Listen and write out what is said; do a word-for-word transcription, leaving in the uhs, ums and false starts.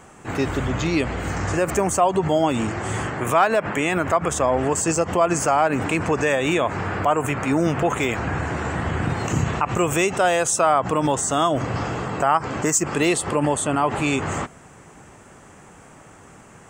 ter todo dia, você deve ter um saldo bom aí. Vale a pena, tá, pessoal, vocês atualizarem, quem puder aí, ó, para o V I P um, porque aproveita essa promoção, tá? Esse preço promocional que